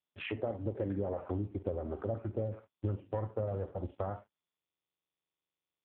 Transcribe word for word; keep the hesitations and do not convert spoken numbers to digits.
Això de canviar la política democràtica no ens porta a defensar